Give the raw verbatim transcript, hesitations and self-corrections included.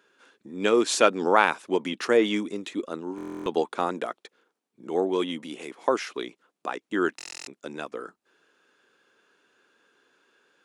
No sudden wrath will betray you into unreasonable conduct, nor will you behave harshly by irritating another.